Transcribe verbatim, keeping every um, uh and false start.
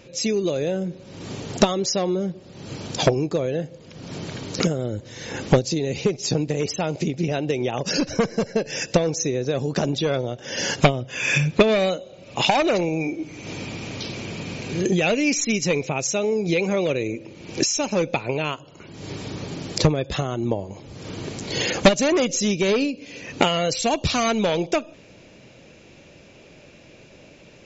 焦慮啊、擔心啊、恐懼咧？啊！我知你準備生 B B 肯定有，當時啊真係好緊張啊！啊，咁啊，可能有啲事情發生，影響我哋失去把握同埋盼望，或者你自己啊所盼望得